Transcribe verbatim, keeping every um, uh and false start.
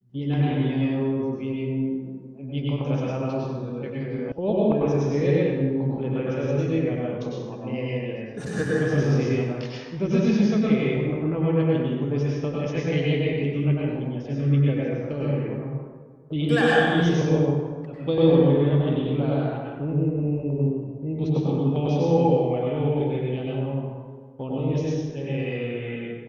bien alineados, bien, bien contrastados sus defectos. O puedes hacer un complementación de gatos con materias, cosas así. Entonces yo siento que una buena película es esto, es aquella que tiene una combinación única de actores, ¿no? Y, claro, y eso puede volver una película un, un gusto culposo o algo que de plano pones eh,